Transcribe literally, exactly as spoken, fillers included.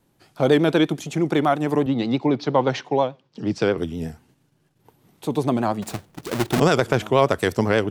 Hledejme tedy tu příčinu primárně v rodině, nikoli třeba ve škole. Více v rodině. Co to znamená více? No ne, tak ta škola také v tom hraje